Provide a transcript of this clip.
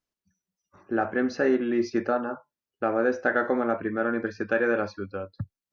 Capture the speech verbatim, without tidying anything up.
La premsa il·licitana la va destacar com a la primera universitària de la ciutat.